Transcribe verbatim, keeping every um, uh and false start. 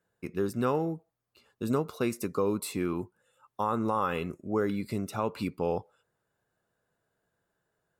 There's no there's no place to go to online where you can tell people